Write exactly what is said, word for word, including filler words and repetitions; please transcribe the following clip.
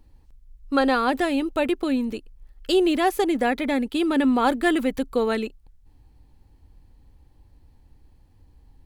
మన ఆదాయం పడిపోయింది! ఈ నిరాశని దాటడానికి మనం మార్గాలు వెతుక్కోవాలి.